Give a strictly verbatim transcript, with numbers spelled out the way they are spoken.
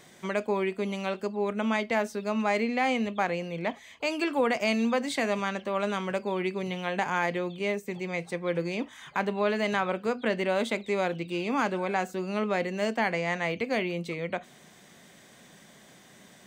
നമ്മുടെ കോഴിക്കുഞ്ഞുങ്ങൾക്ക് പൂർണ്ണമായിട്ട് അസുഖം വരില്ല എന്ന് പറയുന്നില്ല. എങ്കിൽ കൂടെ എൺപത് ശതമാനത്തോളം നമ്മുടെ കോഴിക്കുഞ്ഞുങ്ങളുടെ ആരോഗ്യസ്ഥിതി മെച്ചപ്പെടുകയും അതുപോലെ തന്നെ അവർക്ക് പ്രതിരോധ ശക്തി വർദ്ധിക്കുകയും അതുപോലെ അസുഖങ്ങൾ വരുന്നത് തടയാനായിട്ട് കഴിയുകയും ചെയ്യും കേട്ടോ.